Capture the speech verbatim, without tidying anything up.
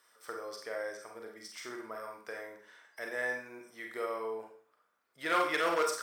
for those guys. I'm going to be true to my own thing. And then you go, you know, you know what's